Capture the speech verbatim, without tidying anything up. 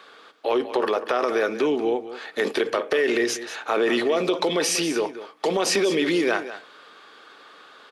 Hoy por la tarde anduvo, entre papeles, averiguando cómo he sido, cómo ha sido mi vida.